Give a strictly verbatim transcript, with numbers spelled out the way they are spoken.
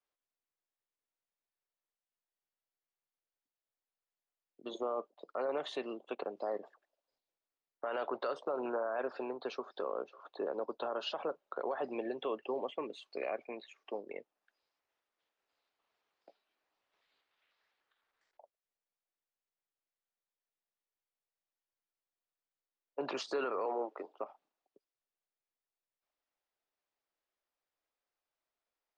بالظبط، انا نفس الفكره انت عارف. انا كنت اصلا عارف ان انت شفت شفت انا كنت هرشح لك واحد من اللي انت قلتهم اصلا، بس كنت عارف ان انت شفتهم يعني. انترستيلر، اه ممكن صح.